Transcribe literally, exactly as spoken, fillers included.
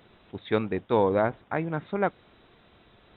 fusión de todas, hay una sola